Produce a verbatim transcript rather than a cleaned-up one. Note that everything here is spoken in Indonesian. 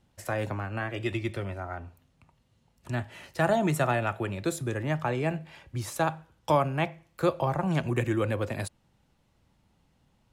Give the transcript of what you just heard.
saya kemana, kayak gitu-gitu misalkan. Nah, cara yang bisa kalian lakuin itu sebenarnya kalian bisa connect ke orang yang udah duluan dapetin S